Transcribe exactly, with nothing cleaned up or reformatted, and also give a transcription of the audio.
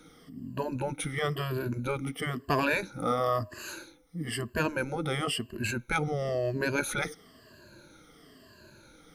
dont, dont, tu viens de, dont tu viens de parler. Euh, je perds mes mots, d'ailleurs, je, je perds mon, mes réflexes.